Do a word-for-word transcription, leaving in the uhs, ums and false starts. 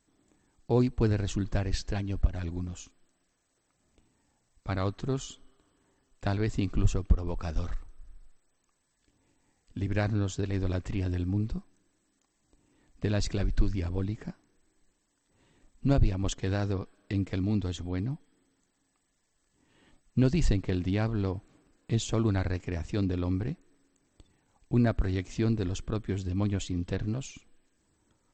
hoy puede resultar extraño para algunos. Para otros, tal vez incluso provocador. Librarnos de la idolatría del mundo, de la esclavitud diabólica. ¿No habíamos quedado en que el mundo es bueno? ¿No dicen que el diablo es solo una recreación del hombre, una proyección de los propios demonios internos,